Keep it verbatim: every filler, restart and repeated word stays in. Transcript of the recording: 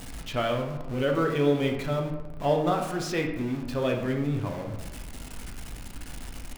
Child, whatever ill may come, I'll not forsake thee till I bring thee home.